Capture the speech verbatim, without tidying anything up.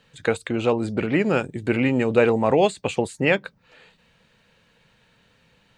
Я как раз таки уезжал из Берлина, и в Берлине ударил мороз, пошел снег.